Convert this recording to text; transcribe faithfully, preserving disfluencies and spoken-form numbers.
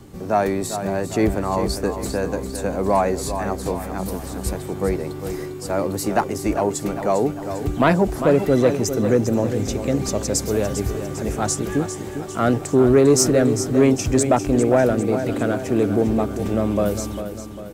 those uh, juveniles that, uh, that uh, arise out of, out of successful breeding. So obviously that is the ultimate goal. My hope for the project is to breed the mountain chicken successfully at the, at the facility and to really see them reintroduced back in the wild, and they, they can actually boom back to the numbers.